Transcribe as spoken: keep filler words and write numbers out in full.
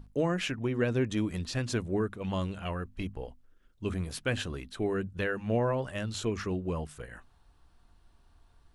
Or should we rather do intensive work among our people, looking especially toward their moral and social welfare?